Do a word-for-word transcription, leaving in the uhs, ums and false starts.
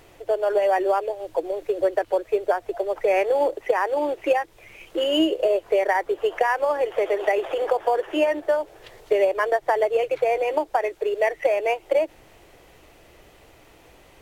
Nosotros no lo evaluamos como un cincuenta por ciento, así como se, se anuncia, y este, ratificamos el setenta y cinco por ciento de demanda salarial que tenemos para el primer semestre